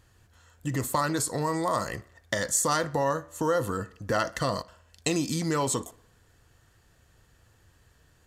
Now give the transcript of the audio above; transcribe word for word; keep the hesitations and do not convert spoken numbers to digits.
You can find us online at sidebar forever dot com. Any emails or